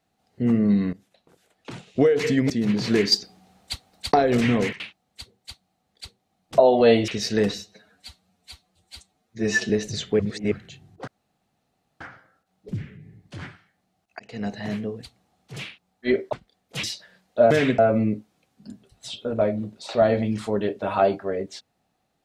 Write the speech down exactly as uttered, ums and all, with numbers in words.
Hmm. Where's the humanity in this list? I don't know. Always this list. This list is way too huge. I cannot handle it. We uh, um, like striving for the, the high grades.